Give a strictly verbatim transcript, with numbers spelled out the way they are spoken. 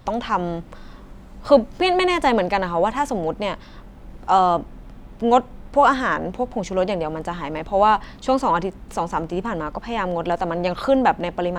ต้องทำคือพี่ไม่แน่ใจเหมือนกันนะคะว่าถ้าสมมุติเนี่ยงดพวกอาหารพวกผงชูรสอย่างเดียวมันจะหายไหมเพราะว่าช่วงสองอาทิตย์สองสามอาทิตย์ที่ผ่านมาก็พยายามงดแล้วแต่มันยังขึ้นแบบในปริมาณ